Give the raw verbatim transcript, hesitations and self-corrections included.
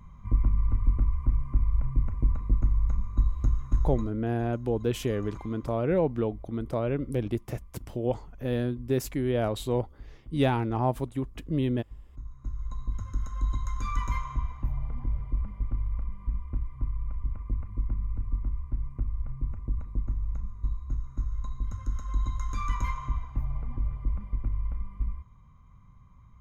komme med både Shareville-kommentarer og blogg-kommentarer veldig tett på. Eh, det skulle jeg også gjerne ha fått gjort mye mer.